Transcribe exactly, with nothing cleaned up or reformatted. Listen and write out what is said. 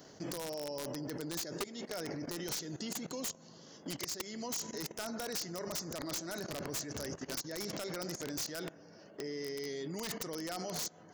de independencia técnica, de criterios científicos, y que seguimos estándares y normas internacionales para producir estadísticas. Y ahí está el gran diferencial eh, nuestro, digamos,